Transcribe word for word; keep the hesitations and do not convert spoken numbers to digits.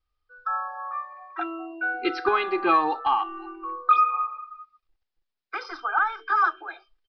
It's going to go up. This is what I've come up with.